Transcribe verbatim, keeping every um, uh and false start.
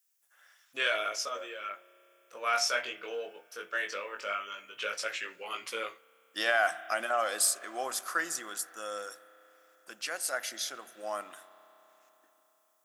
Yeah, I saw the uh, the last second goal to bring it to overtime, and the Jets actually won too. Yeah, I know. It's, it, what was crazy was the the Jets actually should have won